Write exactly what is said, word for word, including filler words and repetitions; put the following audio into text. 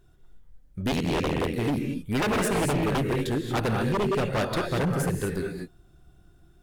இளவரசியிடம் விடைபெற்று அதன் ஐயரை காப்பாற்ற பறந்து சென்றது.